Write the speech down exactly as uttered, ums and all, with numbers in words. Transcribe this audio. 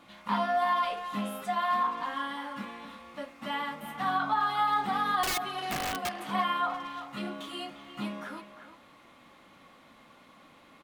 I like your style, but that's not why I love you. And how you keep your cool.